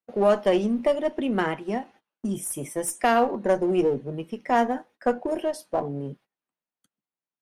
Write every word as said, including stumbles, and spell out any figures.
quota íntegra primària i, si s'escau, reduïda o bonificada, que correspongui.